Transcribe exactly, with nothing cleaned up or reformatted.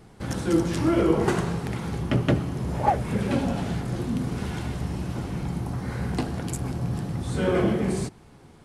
So true. So you can see